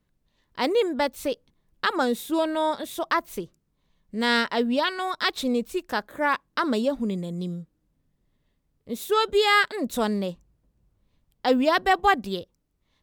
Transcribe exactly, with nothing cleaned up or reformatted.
Anim bɛte ama nsuo no nso ate, na awia no atwe ne ti kakra ama yɛahunu n'anim. Nsuo biara ntɔ nnɛ. Awia bɛbɔ deɛ,